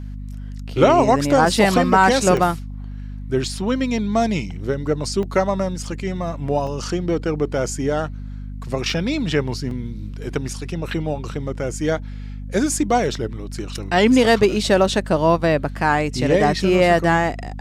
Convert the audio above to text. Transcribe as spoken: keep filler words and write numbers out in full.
לא, רוקסטאר שוחים בכסף. They're swimming in money, והם גם עשו כמה מהמשחקים המוערכים ביותר בתעשייה, כבר שנים שהם עושים את המשחקים הכי מוערכים בתעשייה. איזה סיבה יש להם להוציא עכשיו? האם נראה ב-אי שלוש הקרוב בקיץ, שלדעתי